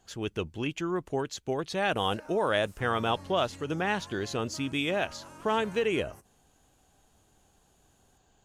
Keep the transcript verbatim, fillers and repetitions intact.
with the Bleacher Report Sports add-on or add Paramount Plus for the Masters on C B S. Prime Video.